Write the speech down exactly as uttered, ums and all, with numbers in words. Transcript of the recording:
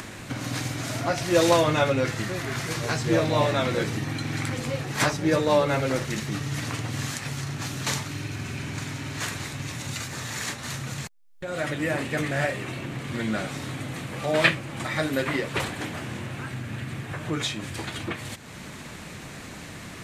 حسبي الله ونعم الوكيل. حسبي الله ونعم الوكيل. حسبي الله ونعم الوكيل فيه. الشارع مليان كم هائل من الناس. هون محل مبيع كل شيء.